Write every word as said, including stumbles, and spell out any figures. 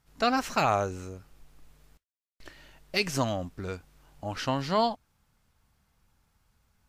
dans la phrase. Exemple, en changeant